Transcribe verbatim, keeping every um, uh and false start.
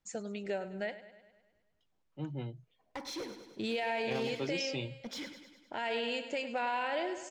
se eu não me engano, né? Uhum. E É uma aí coisa tem, assim. aí tem várias.